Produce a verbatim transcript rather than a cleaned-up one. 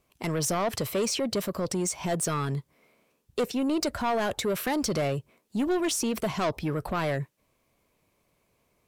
and resolve to face your difficulties heads-on. If you need to call out to a friend today, you will receive the help you require.